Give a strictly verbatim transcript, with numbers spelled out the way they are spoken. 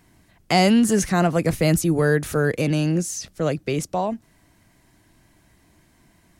Ends is kind of like a fancy word for innings for like baseball.